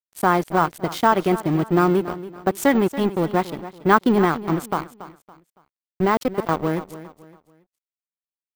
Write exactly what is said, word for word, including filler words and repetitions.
sized rocks that shot against him with non-lethal, but certainly painful aggression, knocking him out on the spot. Magic without words.